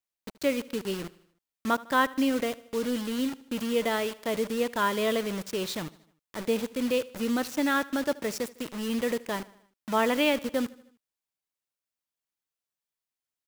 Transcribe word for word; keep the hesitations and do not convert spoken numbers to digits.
ഉച്ചഴിക്കുകയും മക്കാർട്ട്നിയുടെ ഒരു ലീൻ പീരിയഡായി കരുതിയ കാലയളവിന് ശേഷം അദ്ദേഹത്തിന്റെ വിമർശനാത്മക പ്രശസ്തി വീണ്ടെടുക്കാൻ വളരെയധികം